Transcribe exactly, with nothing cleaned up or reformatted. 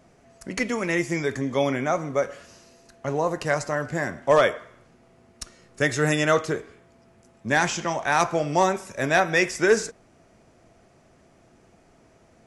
You could do anything that can go in an oven, but I love a cast iron pan. All right. Thanks for hanging out to National Apple Month, and that makes this